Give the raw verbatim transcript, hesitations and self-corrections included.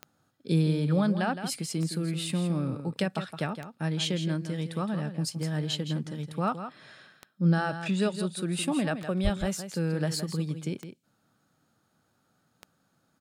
Et loin de là, puisque c'est une solution euh, au cas par cas, à l'échelle d'un territoire, elle est à considérer à l'échelle d'un territoire. On a plusieurs autres solutions, mais la première reste euh, la sobriété.